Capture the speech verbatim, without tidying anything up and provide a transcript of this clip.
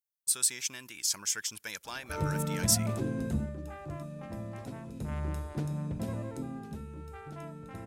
Association N D. Some restrictions may apply. Member F D I C.